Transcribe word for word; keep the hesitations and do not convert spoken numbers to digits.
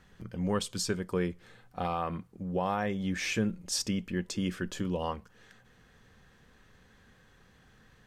And more specifically, um, why you shouldn't steep your tea for too long.